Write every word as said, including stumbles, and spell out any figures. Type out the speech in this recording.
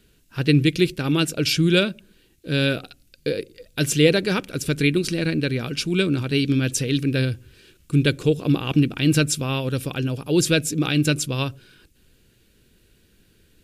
hat ihn wirklich damals als Schüler, äh, äh, als Lehrer gehabt, als Vertretungslehrer in der Realschule. Und da hat er eben erzählt, wenn der Günter Koch am Abend im Einsatz war oder vor allem auch auswärts im Einsatz war,